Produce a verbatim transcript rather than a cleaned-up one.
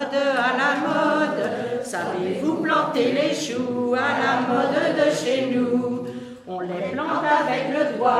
À la mode, savez-vous planter les choux à la mode de chez nous? On les plante avec le doigt.